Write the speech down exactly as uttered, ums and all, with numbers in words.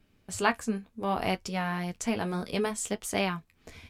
slagsen, hvor at jeg taler med Emma Slepsager.